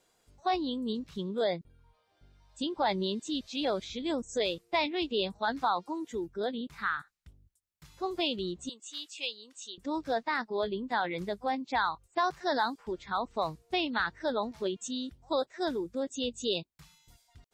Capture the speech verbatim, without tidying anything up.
欢迎您评论。尽管年纪只有十六岁，但瑞典环保公主格里塔·通贝里近期却引起多个大国领导人的关照，遭特朗普嘲讽，被马克龙回击，或特鲁多接见。